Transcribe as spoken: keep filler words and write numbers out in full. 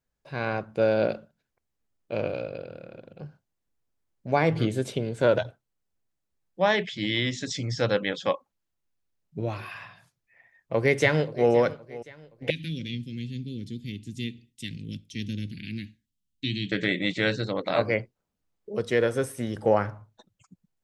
它的呃外皮嗯，是青色的。外皮是青色的，没有错。哇，OK，这样我我 get 到我的 information 过后，我就可以直接讲我觉得的答案了。对对对对，你觉得是什么答案？OK，我觉得是西瓜。